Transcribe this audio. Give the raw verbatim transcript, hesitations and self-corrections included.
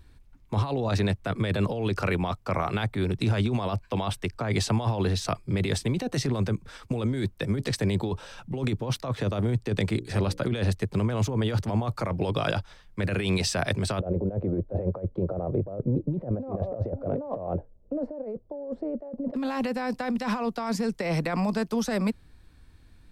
Mä haluaisin, että meidän Olli-Kari-makkara näkyy nyt ihan jumalattomasti kaikissa mahdollisissa medioissa. Niin mitä te silloin te mulle myytte? Myyttekö te niinku blogipostauksia tai myytte jotenkin sellaista yleisesti, että no meillä on Suomen johtava makkarablogaaja meidän ringissä, että me saadaan niinku näkyvyyttä sen kaikkiin kanaviin? Vai mitä mä no, siinä asiakkaana no, saan? No se riippuu siitä, että mitä me lähdetään tai mitä halutaan sillä tehdä, mutta useimmiten